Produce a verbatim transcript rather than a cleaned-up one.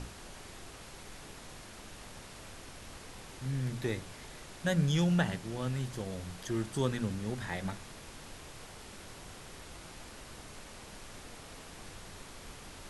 嗯，对。那你有买过那种就是做那种牛排吗？